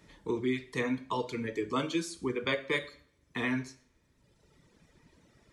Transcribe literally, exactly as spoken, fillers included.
will be ten alternated lunges with a backpack and